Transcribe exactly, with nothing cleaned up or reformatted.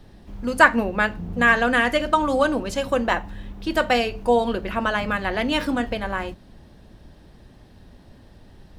รู้จักหนูมานานแล้วนะเจ๊ก็ต้องรู้ว่าหนูไม่ใช่คนแบบที่จะไปโกงหรือไปทำอะไรมันแล้วแล้วเนี่ยคือมันเป็นอะไร